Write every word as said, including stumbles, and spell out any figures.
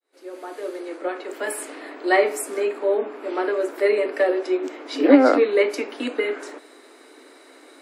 Your mother, when you brought your first live snake home, your mother was very encouraging. She yeah. actually let you keep it.